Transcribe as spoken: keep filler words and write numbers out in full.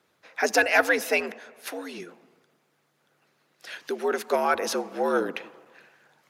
has done everything for you. The Word of God is a word